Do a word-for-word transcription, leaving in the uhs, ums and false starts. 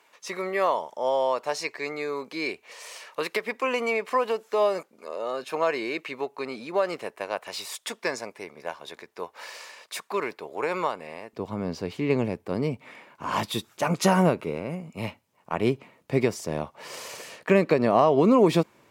지금요, 어, 다시 근육이, 어저께 핏불리님이 풀어줬던, 어, 종아리, 비복근이 이완이 됐다가 다시 수축된 상태입니다. 어저께 또 축구를 또 오랜만에 또 하면서 힐링을 했더니 아주 짱짱하게, 예, 알이 배겼어요. 그러니까요, 아, 오늘 오셨,